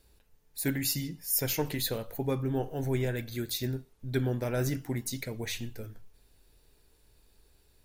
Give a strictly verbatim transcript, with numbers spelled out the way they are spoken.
Celui-ci, sachant qu'il serait probablement envoyé à la guillotine, demanda l'asile politique à Washington.